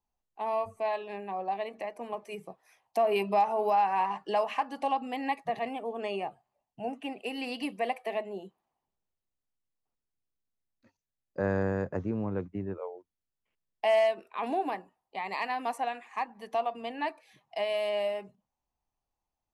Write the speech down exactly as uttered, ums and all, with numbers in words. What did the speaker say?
اه فعلا، هو الاغاني بتاعتهم لطيفه. طيب هو لو حد طلب منك تغني اغنيه، ممكن ايه اللي يجي في بالك تغنيه؟ آه قديم ولا جديد الأول؟ آه عموما يعني، انا مثلا حد طلب منك آه